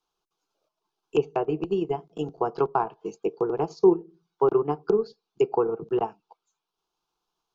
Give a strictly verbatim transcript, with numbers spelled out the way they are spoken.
Está dividida en cuatro partes de color azul por una cruz de color blanco.